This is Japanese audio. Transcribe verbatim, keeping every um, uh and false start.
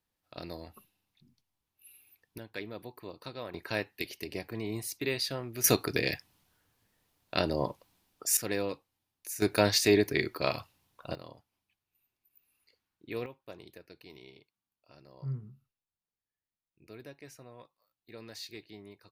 あの、なんか今僕は香川に帰ってきて逆にインスピレーション不足で、あの、それを痛感しているというか、あの、ヨーロッパにいた時に、あの、うん。どれだけその、いろんな刺激に